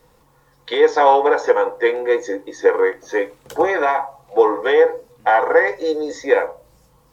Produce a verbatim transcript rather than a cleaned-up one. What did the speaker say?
que esa obra se mantenga y se, y se, re, se pueda volver a reiniciar.